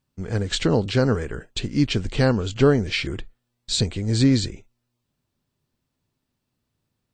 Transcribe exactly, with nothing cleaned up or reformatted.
an external generator to each of the cameras during the shoot, syncing is easy.